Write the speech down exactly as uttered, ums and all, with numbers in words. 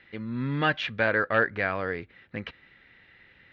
a much better art gallery than